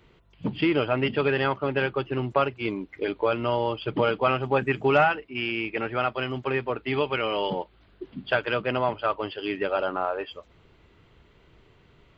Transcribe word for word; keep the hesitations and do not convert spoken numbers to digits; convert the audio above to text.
Sí, nos han dicho que teníamos que meter el coche en un parking, el cual no se por el cual no se puede circular, y que nos iban a poner en un polideportivo, pero o sea, creo que no vamos a conseguir llegar a nada de eso.